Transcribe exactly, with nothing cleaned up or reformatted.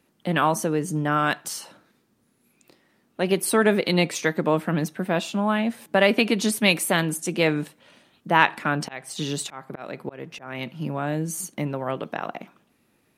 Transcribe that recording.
and also is not, like, it's sort of inextricable from his professional life. But I think it just makes sense to give that context to just talk about, like, what a giant he was in the world of ballet.